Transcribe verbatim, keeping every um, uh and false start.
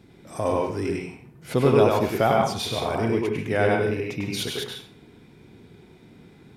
of the Philadelphia Fountain Society, which began in eighteen sixty.